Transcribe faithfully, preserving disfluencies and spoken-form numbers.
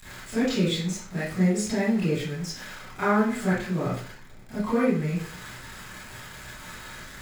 Flirtations, like clandestine engagements, are an affront to love. Accordingly,